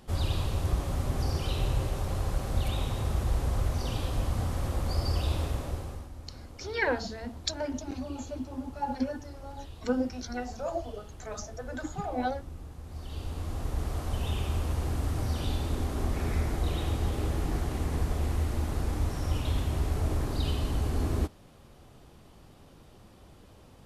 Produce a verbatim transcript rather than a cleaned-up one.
Княже, тоненьким голосом погукав Негатило. Великий князь Рогволод просить тебе до хорон.